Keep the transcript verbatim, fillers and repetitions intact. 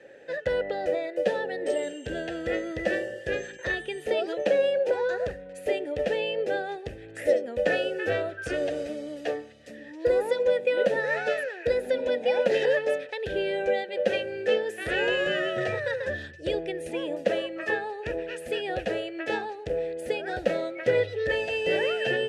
Purple and orange and blue. I can sing a rainbow, sing a rainbow, sing a rainbow too. Listen with your eyes, listen with your ears, and hear everything you see. You can see a rainbow, see a rainbow, sing along with me.